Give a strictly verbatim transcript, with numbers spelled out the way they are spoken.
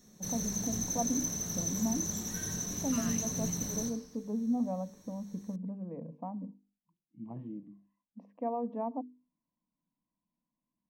A gente tem um clube pequeno, mas também essas figuras absurdas de novela que são as ricas brasileiras, sabe? Imagino. Diz que ela odiava